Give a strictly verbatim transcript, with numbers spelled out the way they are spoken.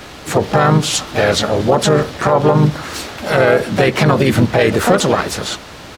For plants, there's a water problem. Uh, they cannot even pay the fertilizers.